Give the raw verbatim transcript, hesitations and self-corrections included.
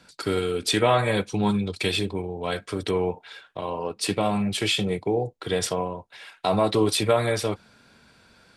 그 지방에 부모님도 계시고 와이프도 어 지방 출신이고 그래서 아마도 지방에서